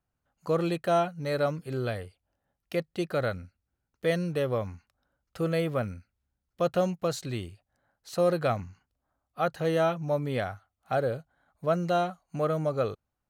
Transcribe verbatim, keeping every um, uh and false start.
Kadhalikka Neram Illai, Kettikaran, PAN देवम, थुनैवन, पथम पसली, सोरगाम, अथया ममिया आरो वंदा मरूमगल।